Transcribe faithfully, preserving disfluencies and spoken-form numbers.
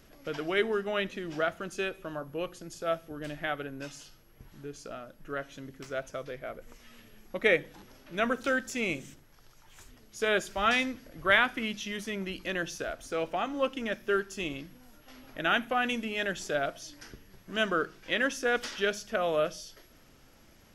But the way we're going to reference it from our books and stuff, we're going to have it in this, this uh, direction because that's how they have it. Okay, number thirteen says find graph each using the intercepts. So if I'm looking at thirteen and I'm finding the intercepts, remember, intercepts just tell us